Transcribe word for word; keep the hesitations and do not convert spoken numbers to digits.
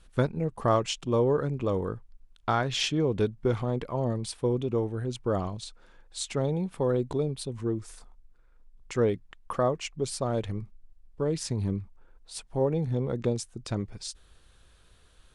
Ventnor crouched lower and lower, eyes shielded behind arms folded over his brows, straining for a glimpse of Ruth. Drake crouched beside him, bracing him, supporting him against the tempest.